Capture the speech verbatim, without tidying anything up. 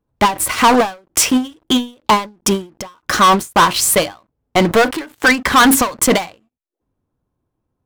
That's hello, T E N D dot com slash sale, and book your free consult today.